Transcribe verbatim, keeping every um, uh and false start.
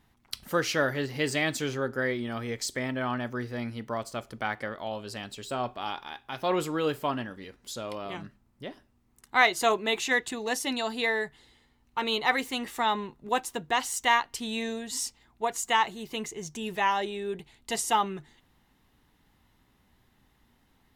For sure. His his answers were great. You know, he expanded on everything. He brought stuff to back all of his answers up. I, I thought it was a really fun interview. So, um, yeah. yeah. All right, so make sure to listen. You'll hear, I mean, everything from what's the best stat to use, what stat he thinks is devalued, to some